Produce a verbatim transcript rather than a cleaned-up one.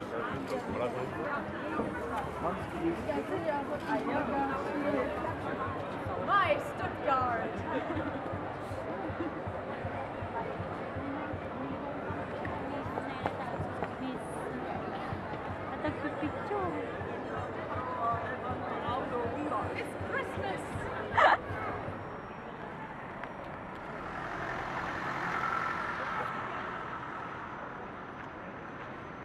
My Stuttgart! It's Christmas!